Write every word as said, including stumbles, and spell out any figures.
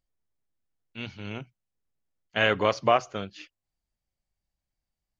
Uhum. É, eu gosto bastante.